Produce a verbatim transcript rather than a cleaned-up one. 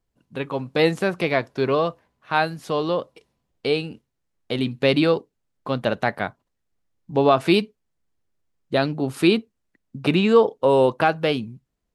recompensas que capturó Han Solo en El Imperio Contraataca. Boba Fett, Jango Fett, Grido o Cat Bane.